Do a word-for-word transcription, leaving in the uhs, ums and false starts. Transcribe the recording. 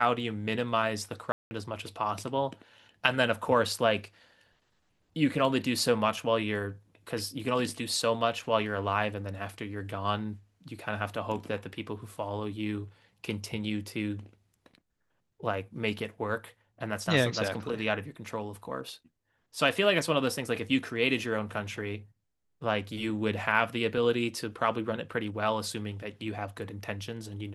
how do you minimize the corruption as much as possible? And then, of course, like, you can only do so much while you're, because you can always do so much while you're alive, and then after you're gone, you kind of have to hope that the people who follow you continue to, like, make it work. And that's not yeah, something exactly. that's completely out of your control, of course. So I feel like it's one of those things, like, if you created your own country, like, you would have the ability to probably run it pretty well, assuming that you have good intentions and you know